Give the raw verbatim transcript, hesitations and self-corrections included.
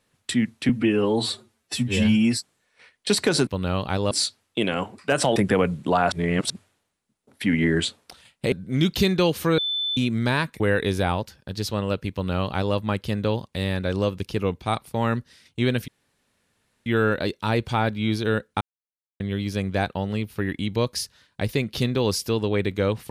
two two bills, two yeah. G's, just because people know I love. You know, that's all I think that would last me a few years. Hey, new Kindle for the Macware is out. I just want to let people know I love my Kindle and I love the Kindle platform. Even if you're an iPod user and you're using that only for your ebooks, I think Kindle is still the way to go for